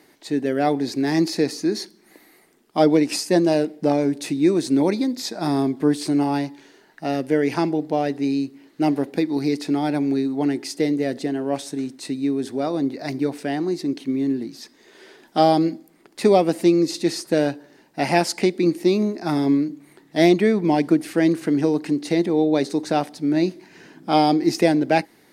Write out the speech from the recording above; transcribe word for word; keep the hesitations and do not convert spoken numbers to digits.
to their elders and ancestors. I would extend that, though, to you as an audience. Um, Bruce and I are very humbled by the number of people here tonight, and we want to extend our generosity to you as well, and, and your families and communities. Um, two other things, just a, a housekeeping thing. Um, Andrew, my good friend from Hill of Content, who always looks after me, um, is down the back.